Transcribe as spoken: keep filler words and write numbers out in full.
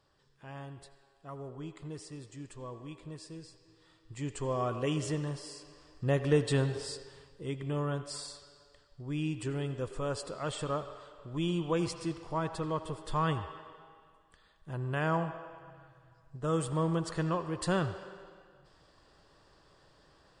And our weaknesses, due to our weaknesses, due to our laziness, negligence, ignorance, we during the first ashra, we wasted quite a lot of time. And now, those moments cannot return.